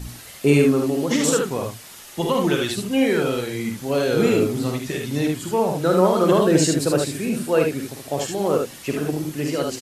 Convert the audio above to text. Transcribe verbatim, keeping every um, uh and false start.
Et euh, moi, une seule fois. Pourtant, vous l'avez soutenu, euh, il pourrait euh, oui. vous inviter à dîner plus souvent. Non, non, non, non, mais ça m'a suffi une fois, et puis franchement, euh, j'ai pris beaucoup de plaisir à discuter.